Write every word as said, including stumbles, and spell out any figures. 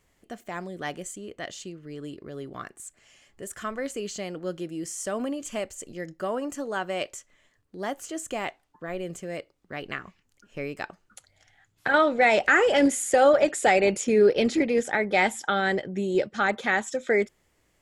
the family legacy that she really, really wants. This conversation will give you so many tips. You're going to love it. Let's just get right into it right now. Here you go. All right. I am so excited to introduce our guest on the podcast for